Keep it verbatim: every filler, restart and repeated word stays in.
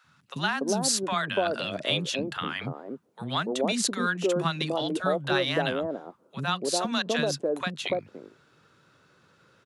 The lads of Sparta of ancient time were wont to be scourged upon the altar of Diana without so much as quenching.